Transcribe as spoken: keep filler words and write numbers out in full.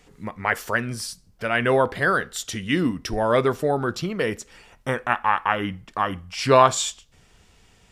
my, my friends that I know are parents, to you, to our other former teammates. And I, I, I just,